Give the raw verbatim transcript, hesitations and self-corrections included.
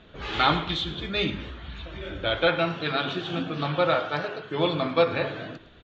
नाम की सूची नहीं, डाटा डंप एनालिसिस में तो नंबर आता है, तो केवल नंबर है।